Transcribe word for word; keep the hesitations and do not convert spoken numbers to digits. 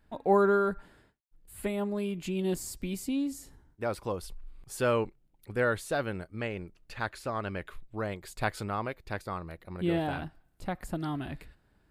Order, family, genus, species? That was close. So there are seven main taxonomic ranks. Taxonomic? Taxonomic. I'm going to yeah, go with that. Taxonomic.